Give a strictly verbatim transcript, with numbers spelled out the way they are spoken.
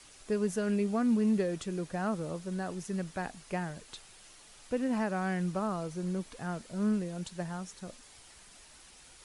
There was only one window to look out of, and that was in a back garret, but it had iron bars and looked out only onto the housetop.